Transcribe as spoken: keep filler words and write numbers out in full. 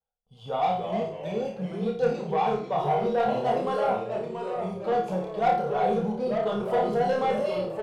यावेळी एक मिनिटही वाट पाहावी लागली नाही मला. एका झटक्यात राईड बुकिंग कन्फर्म झाले माझे.